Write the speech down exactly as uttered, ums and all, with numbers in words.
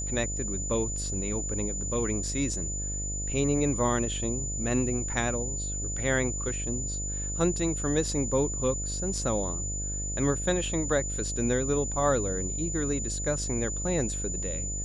connected with boats and the opening of the boating season. Painting and varnishing, mending paddles, repairing cushions, hunting for missing boat hooks, and so on, and were finishing breakfast in their little parlor and eagerly discussing their plans for the day